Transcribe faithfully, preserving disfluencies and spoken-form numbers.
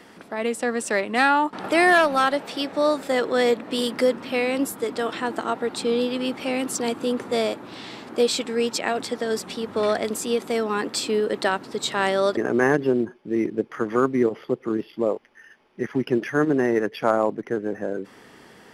Friday service right now. There are a lot of people that would be good parents that don't have the opportunity to be parents, and I think that they should reach out to those people and see if they want to adopt the child. Imagine the, the proverbial slippery slope. If we can terminate a child because it has